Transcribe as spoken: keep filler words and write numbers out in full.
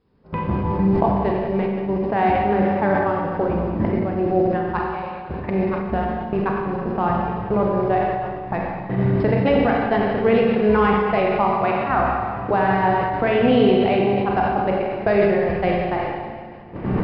Often make people say, no, they're terrifying the point, and it's when you walk out that gate and you have to be back in society. A lot of them don't cope. So the clinic represents a really nice, safe pathway out, where trainees are able to have that public exposure in a safe place.